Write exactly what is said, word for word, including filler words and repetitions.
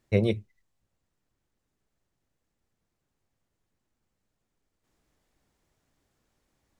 thế nhỉ.